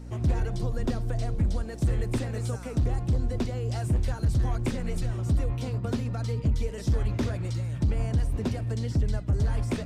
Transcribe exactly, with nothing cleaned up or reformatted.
Gotta pull it out for everyone that's in attendance. Okay, back in the day as a college park tenant, still can't believe I didn't get a shorty pregnant. Man, that's the definition of a life sentence.